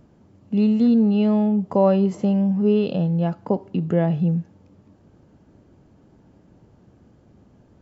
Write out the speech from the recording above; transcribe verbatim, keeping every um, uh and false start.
Lily Neo Goi Seng Hui and Yaacob Ibrahim